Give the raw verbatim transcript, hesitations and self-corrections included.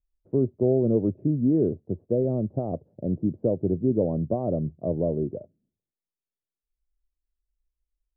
First goal in over two years to stay on top and keep Celta de Vigo on bottom of La Liga.